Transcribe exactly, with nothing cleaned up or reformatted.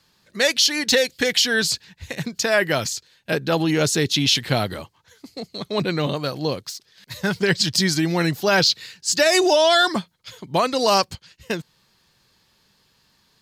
Make sure you take pictures and tag us at W S H E Chicago. I want to know how that looks. There's your Tuesday morning flash. Stay warm, bundle up, and